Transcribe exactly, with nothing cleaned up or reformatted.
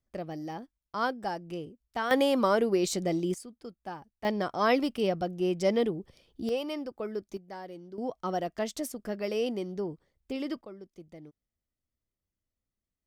ಮಾತ್ರವಲ್ಲ, ಆಗಾಗ್ಗೆ ತಾನೇ ಮಾರುವೇಷದಲ್ಲಿ ಸುತ್ತುತ್ತಾ ತನ್ನ ಆಳ್ವಿಕೆಯ ಬಗ್ಗೆ ಜನರು ಏನೆಂದುಕೊಳ್ಳುತ್ತಿದ್ದಾರೆಂದೂ ಅವರ ಕಷ್ಟಸುಖಗಳೇನೆಂದು ತಿಳಿದುಕೊಳ್ಳುತ್ತಿದ್ದನು.